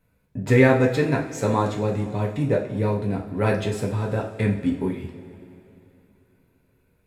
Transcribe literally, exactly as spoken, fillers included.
ꯖꯌꯥ ꯕꯆꯆꯟꯅ ꯁꯃꯥꯖꯋꯥꯗꯤ ꯄꯥꯔꯇꯤꯗ ꯌꯥꯎꯗꯨꯅ ꯔꯥꯖ꯭ꯌ ꯁꯚꯥꯗ ꯑꯦꯝ ꯄꯤ ꯑꯣꯏꯔꯤ꯫